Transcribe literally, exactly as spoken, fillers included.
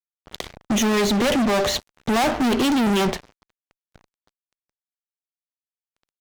Джой, Sberbox платный или нет?